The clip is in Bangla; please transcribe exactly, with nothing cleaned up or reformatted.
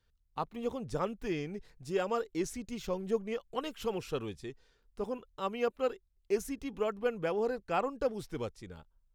আপনি যখন জানতেন যে আমার এ.সি.টি সংযোগ নিয়ে অনেক সমস্যা রয়েছে, তখন আমি আপনার এ.সি.টি ব্রডব্যাণ্ড ব্যবহারের কারণটা বুঝতে পারছি না।